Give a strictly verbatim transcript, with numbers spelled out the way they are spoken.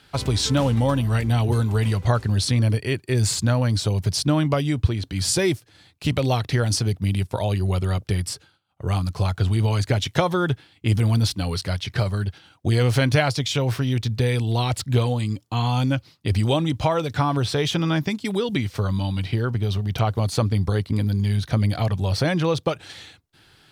Possibly snowy morning right now. We're in Radio Park in Racine, and it is snowing. So if it's snowing by you, please be safe. Keep it locked here on Civic Media for all your weather updates around the clock, because we've always got you covered, even when the snow has got you covered. We have a fantastic show for you today. Lots going on. If you want to be part of the conversation, and I think you will be for a moment here, because we'll be talking about something breaking in the news coming out of Los Angeles, but